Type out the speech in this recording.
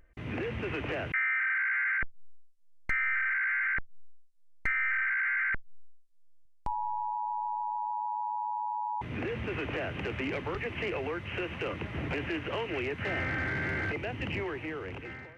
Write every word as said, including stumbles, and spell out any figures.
This is a test. This is a test of the emergency alert system. This is only a test. The message you are hearing is...